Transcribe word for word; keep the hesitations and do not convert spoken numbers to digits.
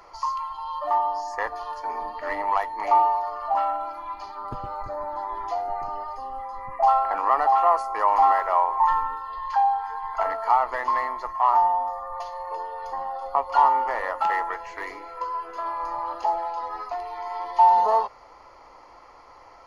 Sit and dream like me, and run across the old meadow, and carve their names upon, upon their favorite tree.